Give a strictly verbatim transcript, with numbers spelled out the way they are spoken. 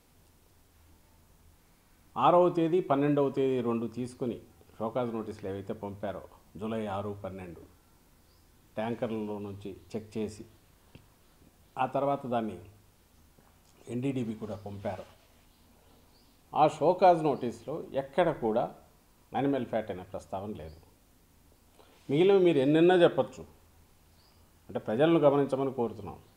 ఆరవ తేదీ పన్నెండవ తేదీ రెండు తీసుకుని షోకాజ్ నోటీసులు ఏవైతే పంపారో జూలై ఆరు పన్నెండు ట్యాంకర్లలో నుంచి చెక్ చేసి ఆ తర్వాత దాన్ని ఎన్డీడీబీ కూడా పంపారు. ఆ షోకాజ్ నోటీస్లో ఎక్కడ కూడా యానిమల్ ఫ్యాట్ అనే ప్రస్తావన లేదు. మిగిలిన మీరు ఎన్నెన్నా చెప్పచ్చు, అంటే ప్రజలను గమనించమని కోరుతున్నాం.